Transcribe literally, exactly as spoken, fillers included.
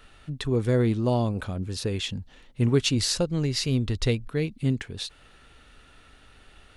to a very long conversation in which he suddenly seemed to take great interest.